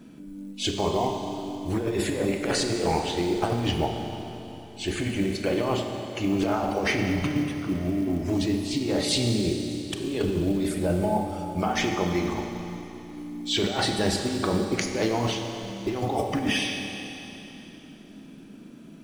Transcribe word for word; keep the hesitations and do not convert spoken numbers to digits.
Cependant, vous l'avez fait avec persévérance et amusement. Ce fut une expérience qui vous a approché du but que vous vous étiez assigné, tenir de vous et finalement marcher comme des grands. Cela s'est inscrit comme expérience et encore plus